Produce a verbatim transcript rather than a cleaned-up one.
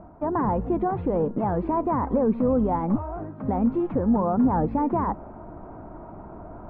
小马卸妆水秒杀价六十欧元，兰芝唇膜秒杀价